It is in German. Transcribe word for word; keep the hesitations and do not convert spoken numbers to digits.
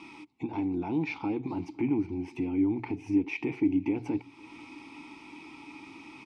In einem langen Schreiben ans Bildungsministerium kritisiert Steffi die derzeit